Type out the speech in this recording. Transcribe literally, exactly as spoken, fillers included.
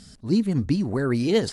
Leave him be where he is.